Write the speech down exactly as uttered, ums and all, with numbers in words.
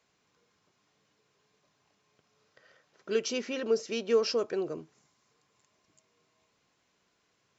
включи фильмы с видео шоппингом